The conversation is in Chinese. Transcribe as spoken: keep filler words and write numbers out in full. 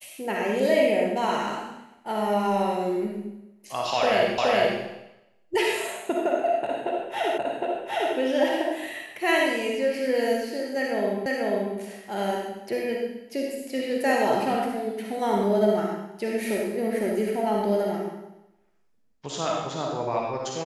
哪一类人吧？嗯，啊，好人，好人。对对，不是，看你就是是那种那种呃，就是就就是在网上冲冲浪多的嘛，就是手用手机冲浪多的嘛。不算不算多吧，我冲